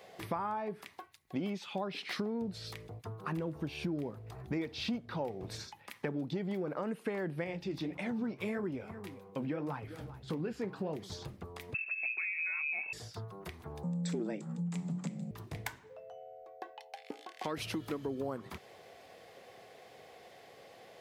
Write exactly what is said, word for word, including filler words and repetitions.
Five, these harsh truths, I know for sure, they are cheat codes that will give you an unfair advantage in every area of your life. So listen close. Too late. Harsh truth number one.